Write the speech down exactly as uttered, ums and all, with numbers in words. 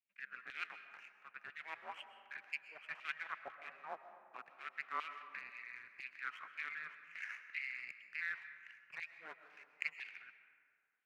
en el veneno. Donde ya llevamos eh, cinco o seis años recorriendo matemáticas, eh, ciencias sociales, eh, inglés, lengua, etcétera.